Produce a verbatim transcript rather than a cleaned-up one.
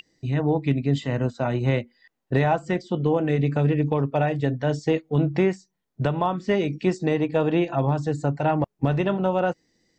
है वो किन किन शहरों से आई है। रियाद से एक सौ दो नई रिकवरी रिकॉर्ड पर आई, जद्दा से उनतीस, दम्माम से इक्कीस नई रिकवरी, अबहा से सत्रह, मदीना मुनव्वरा